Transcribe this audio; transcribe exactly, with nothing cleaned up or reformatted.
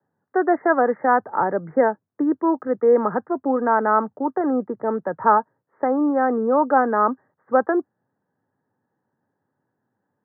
अष्टदशवर्षात् आरभ्य टीपू कृते महत्त्वपूर्णानां कूटनीतिकं तथा सैन्यनियोगानां स्वतन्त्र